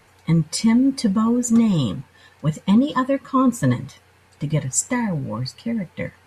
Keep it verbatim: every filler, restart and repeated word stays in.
and Tim Tebow's name with any other consonant to get a Star Wars character.